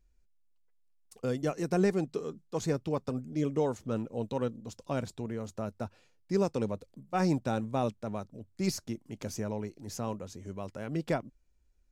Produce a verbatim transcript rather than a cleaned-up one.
Ja, ja tämän levyn to, tosiaan tuottanut Neil Dorfman on todennut tuosta Air Studiosta, että tilat olivat vähintään välttävät, mutta tiski, mikä siellä oli, niin soundasi hyvältä. Ja mikä